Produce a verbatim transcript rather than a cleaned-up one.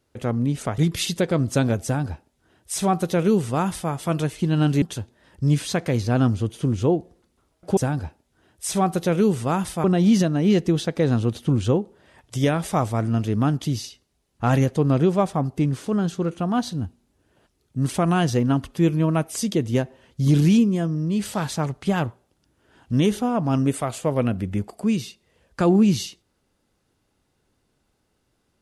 Hatramin'ny fa ry mpisitaka mijangajanga tsy fantatrareo va fa fandrafinan'Andriamanitra ny fisakaizana amin'izao tontolo izao ko janga tsy fantatrareo va fa na iza na iza teo sakaizana izao tontolo izao dia fahavalon'Andriamanitra izy ary ataonareo va fa miteny foana ny soratra masina ny fanahy izay nampitoeriny ao anatintsika dia iriny amin'ny fahasaro-piaro nefa manome fahasoavana bebe kokoa izy ka hoy izy